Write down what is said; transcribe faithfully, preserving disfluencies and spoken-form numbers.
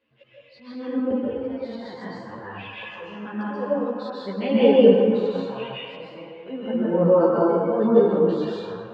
Sehän on se menee ympäri vuorokauden hoitotuksessa.